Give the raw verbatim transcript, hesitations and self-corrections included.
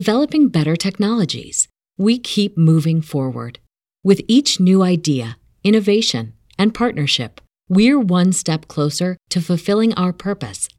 developing better technologies, we keep moving forward. With each new idea, innovation, and partnership, we're one step closer to fulfilling our purpose